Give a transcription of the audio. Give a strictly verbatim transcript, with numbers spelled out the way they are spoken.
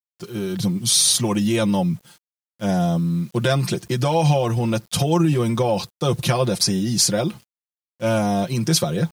liksom slår igenom um, ordentligt. Idag har hon ett torg och en gata uppkallad efter sig i Israel. Uh, inte i Sverige.